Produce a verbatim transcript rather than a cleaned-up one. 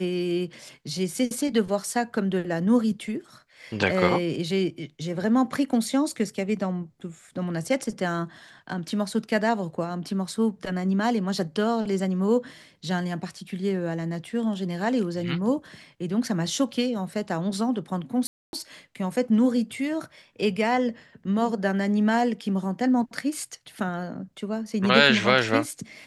Et j'ai cessé de voir ça comme de la nourriture. D'accord. Et j'ai j'ai vraiment pris conscience que ce qu'il y avait dans, dans mon assiette, c'était un, un petit morceau de cadavre, quoi, un petit morceau d'un animal. Et moi, j'adore les animaux. J'ai un lien particulier euh, à la nature en général et aux Mhm. animaux. Et donc, ça m'a choqué en fait, à onze ans, de prendre conscience qu'en fait, nourriture égale mort d'un animal qui me rend tellement triste. Enfin, tu vois, c'est une idée qui Ouais, me je rend vois, je vois. triste.